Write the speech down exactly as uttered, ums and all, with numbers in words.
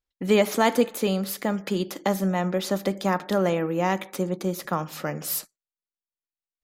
The athletic teams compete as members of the Capital Area Activities Conference.